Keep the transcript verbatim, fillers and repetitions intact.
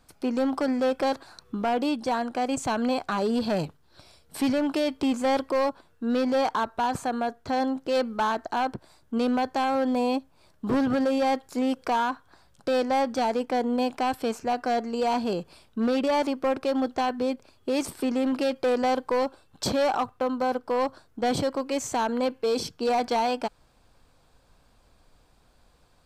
Film को लेकर बड़ी जानकारी सामने आई है। फिल्म के टीजर को मिले अपार समर्थन के बाद अब निर्माताओं ने भूल भुलैया थ्री का ट्रेलर जारी करने का फैसला कर लिया है। मीडिया रिपोर्ट के मुताबिक इस फिल्म के ट्रेलर को छह अक्टूबर को दर्शकों के सामने पेश किया जाएगा।